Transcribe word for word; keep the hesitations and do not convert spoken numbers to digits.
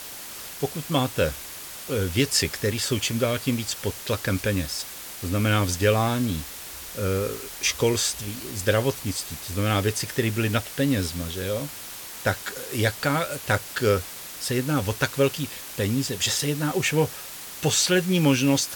Pokud máte věci, které jsou čím dál tím víc pod tlakem peněz, to znamená vzdělání, školství, zdravotnictví, to znamená věci, které byly nad penězma, že jo, tak, jaká, tak se jedná o tak velký peníze, že se jedná už o poslední možnost,